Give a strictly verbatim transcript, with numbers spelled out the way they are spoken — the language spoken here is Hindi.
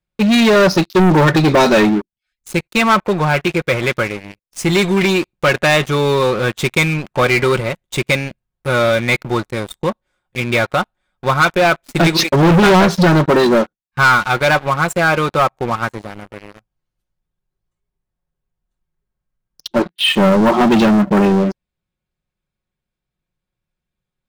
या सिक्किम गुवाहाटी के बाद आएगी? सिक्किम आपको गुवाहाटी के पहले पड़ेगी। सिलीगुड़ी पड़ता है जो चिकन कॉरिडोर है, चिकन नेक बोलते हैं उसको इंडिया का, वहां पे आप सिलीगुड़ी। अच्छा, वो भी वहां से जाना पड़ेगा? हाँ, अगर आप वहां से आ रहे हो तो आपको वहां से जाना पड़ेगा। अच्छा, वहां पे जाना पड़ेगा।